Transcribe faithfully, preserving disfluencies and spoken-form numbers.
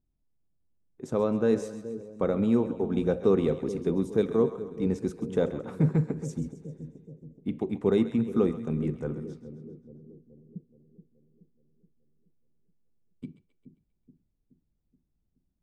Esa banda es para mí ob- obligatoria, pues si te gusta el rock, tienes que escucharla. Sí. Y, po- y por ahí Pink Floyd también, tal vez.